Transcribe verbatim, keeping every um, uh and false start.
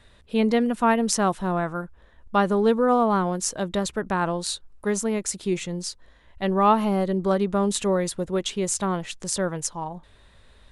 He indemnified himself, however, by the liberal allowance of desperate battles, grisly executions, and raw head and bloody bone stories with which he astonished the servants' hall.